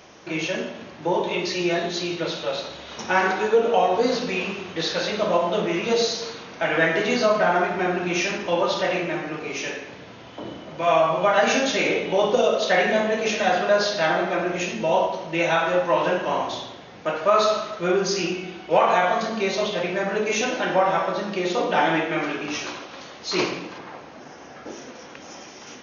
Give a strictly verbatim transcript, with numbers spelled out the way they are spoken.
both in C and C plus plus, and we will always be discussing about the various advantages of dynamic memory allocation over static memory allocation. But, but I should say both the static memory allocation as well as dynamic memory allocation, both they have their pros and cons. But first we will see what happens in case of static memory allocation and what happens in case of dynamic memory allocation. See.